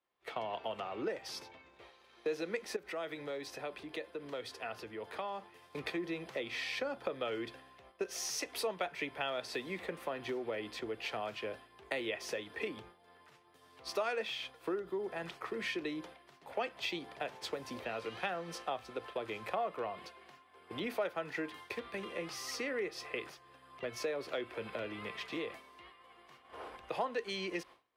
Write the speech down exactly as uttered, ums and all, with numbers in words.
car on our list. There's a mix of driving modes to help you get the most out of your car, including a Sherpa mode that sips on battery power so you can find your way to a charger ASAP. Stylish, frugal and crucially quite cheap at twenty thousand pounds after the plug-in car grant, the new five hundred could be a serious hit when sales open early next year. The Honda E is